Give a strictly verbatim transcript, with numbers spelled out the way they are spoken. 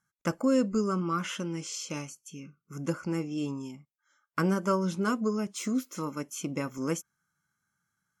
Такое было Машино счастье, вдохновение. Она должна была чувствовать себя властью.